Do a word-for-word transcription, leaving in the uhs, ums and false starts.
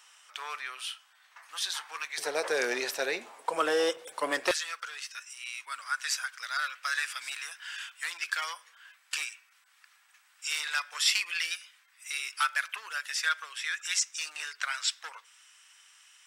¿No se supone que esta lata debería estar ahí? Como le comenté, señor periodista, y bueno, antes de aclarar al padre de familia, yo he indicado que eh, la posible eh, apertura que se ha producido es en el transporte.